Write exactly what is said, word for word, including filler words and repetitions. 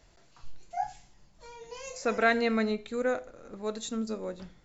собрание маникюра в водочном заводе